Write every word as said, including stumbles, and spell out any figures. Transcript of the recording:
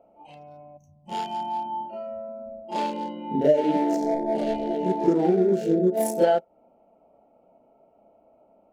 Летит и кружится